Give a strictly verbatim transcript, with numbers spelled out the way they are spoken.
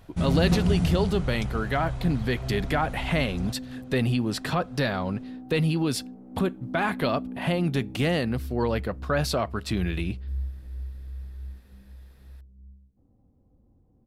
allegedly killed a banker, got convicted, got hanged, then he was cut down, then he was put back up, hanged again for like a press opportunity.